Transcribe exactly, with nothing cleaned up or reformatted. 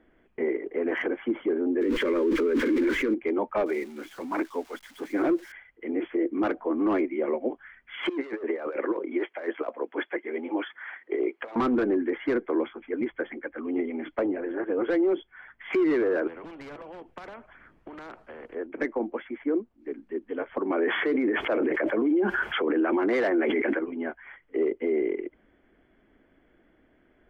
eh, el ejercicio de un derecho a la autodeterminación que no cabe en nuestro marco constitucional. En ese marco no hay diálogo, sí debe de haberlo, y esta es la propuesta que venimos eh, clamando en el desierto los socialistas en Cataluña y en España desde hace dos años. Sí debe de haber un diálogo para una eh, recomposición de, de, de la forma de ser y de estar de Cataluña, sobre la manera en la que Cataluña eh, eh,